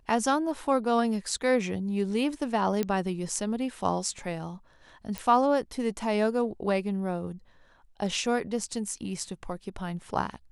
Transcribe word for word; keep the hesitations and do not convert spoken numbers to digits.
As on the foregoing excursion, you leave the valley by the Yosemite Falls Trail and follow it to the Tioga Wagon Road, a short distance east of Porcupine Flat.